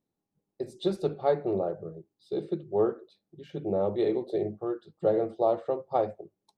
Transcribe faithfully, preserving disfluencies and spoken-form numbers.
It's just a Python library, so if it worked, you should now be able to import Dragonfly from Python.